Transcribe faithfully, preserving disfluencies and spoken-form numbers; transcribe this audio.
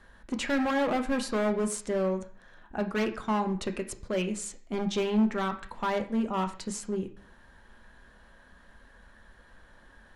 The turmoil of her soul was stilled. A great calm took its place, and Jane dropped quietly off to sleep.